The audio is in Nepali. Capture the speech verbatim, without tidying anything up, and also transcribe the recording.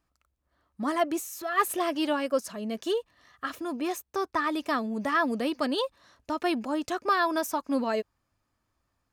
मलाई विश्वास लागिरहेको छैन कि आफ्नो व्यस्त तालिका हुँदाहुँदै पनि तपाईँ बैठकमा आउन सक्नुभयो!